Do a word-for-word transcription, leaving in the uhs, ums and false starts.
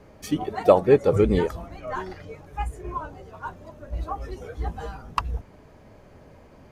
Les filles tardaient à venir.